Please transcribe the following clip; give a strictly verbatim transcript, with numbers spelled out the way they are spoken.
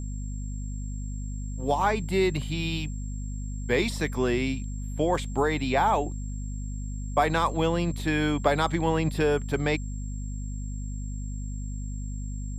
why did he basically force Brady out by not willing to, by not be willing to, to make